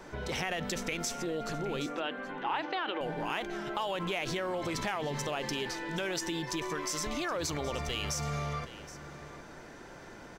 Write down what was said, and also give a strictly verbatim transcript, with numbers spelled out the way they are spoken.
had a defense for Kamui, but I found it alright. Oh, and yeah, here are all these paralogs that I did. Notice the differences in heroes on a lot of these.